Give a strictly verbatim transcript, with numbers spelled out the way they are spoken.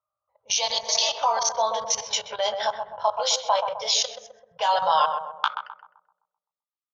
Jennings' key correspondences to Berlin have been published by Editions Gallimard.